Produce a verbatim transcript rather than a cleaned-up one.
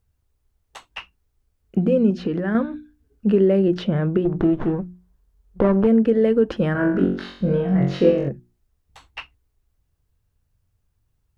Dini chilam gilegi ci abic ducu dok gin gilego tyen abic nyo acel.